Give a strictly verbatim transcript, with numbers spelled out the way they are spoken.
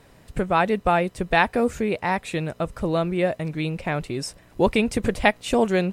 provided by Tobacco Free Action of Columbia and Greene counties, working to protect children